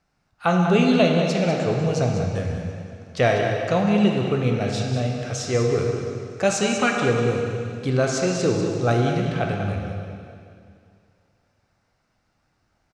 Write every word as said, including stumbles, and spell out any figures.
आं बै लाइमोन सेंग्राखौ मोजां मोनदों, जाय गावनि लोगोफोरनि नारसिननाय थासेयावबो गासै पार्टियावनो गिलाससे जौ लायैनो थादोंमोन।